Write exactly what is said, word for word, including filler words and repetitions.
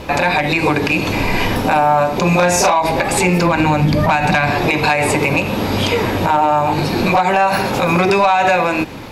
ಪಾತ್ರ ಹಳ್ಳಿ ಹುಡುಗಿ, ತುಂಬ ಸಾಫ್ಟ್ ಸಿಂಧು ಅನ್ನುವಂಥ ಪಾತ್ರ ನಿಭಾಯಿಸಿದ್ದೀನಿ. ಬಹಳ ಮೃದುವಾದ ಒಂದು